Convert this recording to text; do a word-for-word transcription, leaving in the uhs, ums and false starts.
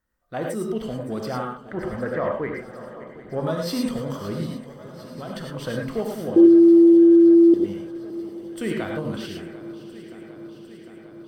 来自不同国家、不同的教会，我们心同合意，完成神托付我们的使命。最感动的是，